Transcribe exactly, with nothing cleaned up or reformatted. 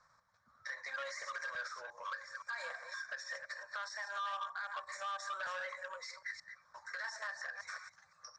treinta y nueve diciembre terminó su convenio. Ah, ya, perfecto. Entonces no ha continuado su labor en el municipio. Gracias, alcalde.